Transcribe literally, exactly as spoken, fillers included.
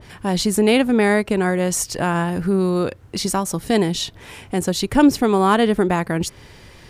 Uh, she's a Native American artist uh, who, she's also Finnish. And so she comes from a lot of different backgrounds.